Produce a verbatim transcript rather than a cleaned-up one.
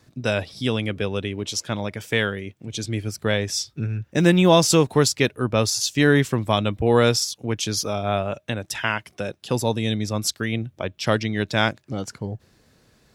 the healing ability, which is kind of like a fairy, which is Mipha's Grace. Mm-hmm. And then you also, of course, get Urbosa's Fury from Vanda Boris, which is uh, an attack that kills all the enemies on screen by charging your attack. That's cool.